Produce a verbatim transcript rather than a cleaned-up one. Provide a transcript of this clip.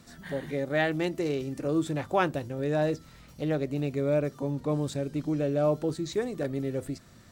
porque realmente introduce unas cuantas novedades en lo que tiene que ver con cómo se articula la oposición y también el oficialismo.